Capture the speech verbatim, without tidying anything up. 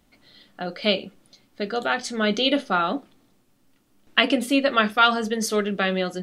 Okay, if I go back to my data file, I can see that my file has been sorted by males and